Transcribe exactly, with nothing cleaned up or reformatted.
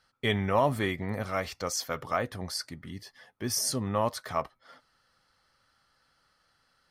In Norwegen reicht das Verbreitungsgebiet bis zum Nordkap.